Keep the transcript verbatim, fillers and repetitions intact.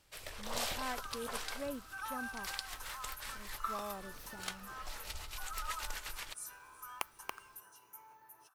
My heart gave a great jump up. I swallowed a sound.